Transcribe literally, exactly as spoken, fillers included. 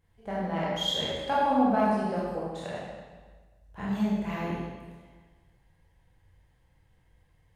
Ten lepszy, kto komu bardziej dokuczy. Pamiętaj,